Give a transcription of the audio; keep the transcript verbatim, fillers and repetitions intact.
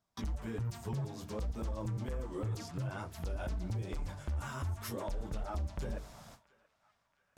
Stupid fools, but the mirrors laugh at me. I've crawled out bed.